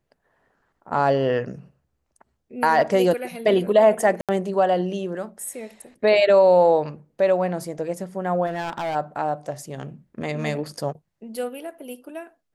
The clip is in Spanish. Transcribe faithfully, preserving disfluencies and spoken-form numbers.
al, No, la a, que digo, película es el libro, película es exactamente igual al libro, cierto. pero, pero bueno, siento que esa fue una buena adap- adaptación, me, me Bueno, gustó. yo vi la película